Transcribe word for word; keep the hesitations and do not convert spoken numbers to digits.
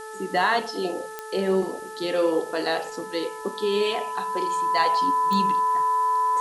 felicidade, eu quero falar sobre o que é a felicidade bíblica.